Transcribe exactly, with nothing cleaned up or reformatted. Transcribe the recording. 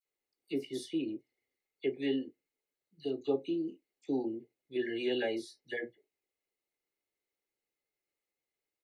If you see, it will the Guppy tool will realize that